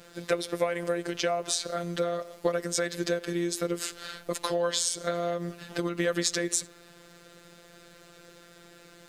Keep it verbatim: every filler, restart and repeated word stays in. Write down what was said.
that was providing very good jobs. And uh, what I can say to the deputy is that, of, of course, um, there will be every state